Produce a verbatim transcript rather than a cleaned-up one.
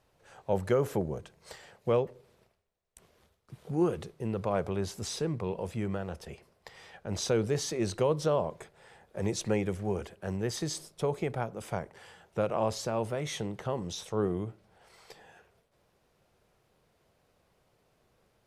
of gopher wood. Well, wood in the Bible is the symbol of humanity. And so this is God's ark, and it's made of wood. And this is talking about the fact that our salvation comes through